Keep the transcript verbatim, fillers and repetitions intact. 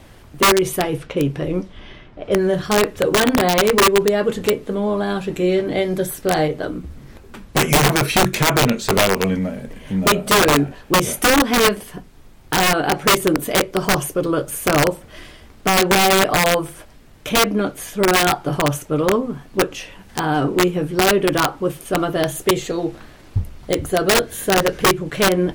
very safekeeping, in the hope that one day we will be able to get them all out again and display them. But you have a few cabinets available in there. In we do. We yeah. still have uh, a presence at the hospital itself by way of cabinets throughout the hospital, which uh, we have loaded up with some of our special exhibits so that people can